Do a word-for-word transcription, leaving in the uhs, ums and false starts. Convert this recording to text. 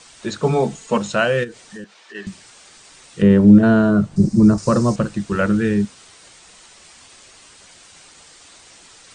Es como forzar el- el- el- eh, una, una forma particular de,